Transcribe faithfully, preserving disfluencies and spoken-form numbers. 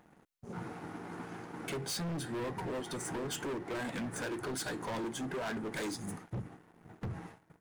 Kitson's work was the first to apply empirical psychology to advertising.